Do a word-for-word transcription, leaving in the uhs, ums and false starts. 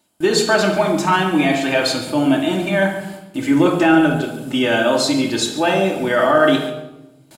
This present point in time, we actually have some filament in here. If you look down at the uh, L C D display, we are already